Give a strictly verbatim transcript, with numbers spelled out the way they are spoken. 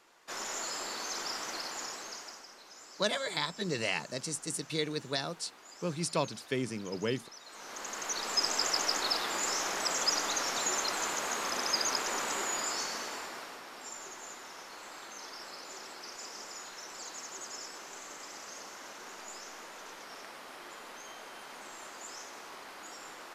Whatever happened to that? That just disappeared with Welch? Well, he started phasing away from...